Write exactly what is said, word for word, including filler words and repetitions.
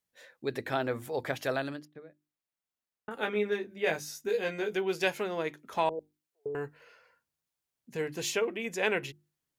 with the kind of orchestral elements to it? I mean, the, yes, the, and the, there was definitely like a call for there. The show needs energy.